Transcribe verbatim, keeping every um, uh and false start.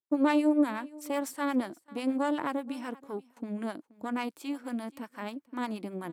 हुमायूंआ शेरशाहनो बेंगल आरो बिहारखौ खुंनो गनायथि होनो थाखाय मानिदोंमोन।